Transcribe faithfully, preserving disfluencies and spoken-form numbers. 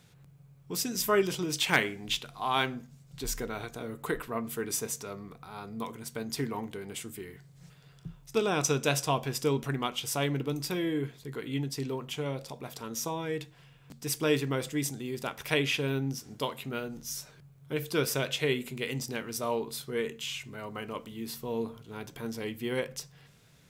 Well, since very little has changed, I'm just going to do a quick run through the system and not going to spend too long doing this review. So the layout of the desktop is still pretty much the same in Ubuntu. So you've got Unity launcher, top left hand side, displays your most recently used applications and documents. And if you do a search here, you can get internet results, which may or may not be useful. I don't know, it depends how you view it.